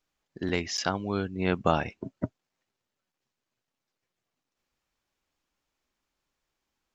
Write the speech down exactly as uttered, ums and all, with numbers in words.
lay somewhere nearby.